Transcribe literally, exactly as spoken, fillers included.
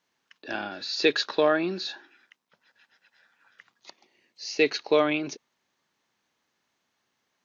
uh, six chlorines, six chlorines,